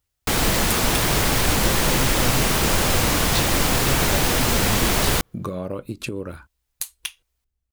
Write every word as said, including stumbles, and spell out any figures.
Goro icura.